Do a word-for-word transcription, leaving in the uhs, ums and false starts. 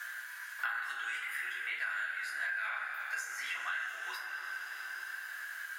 Andere durchgeführte Meta-Analysen ergaben, dass es sich um einen robusten